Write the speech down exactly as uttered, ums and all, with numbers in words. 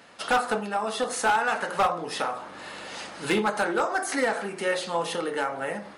שכחת מן העושר, סעלה, אתה כבר מאושר. ואם אתה לא מצליח להתייאש מהעושר לגמרי,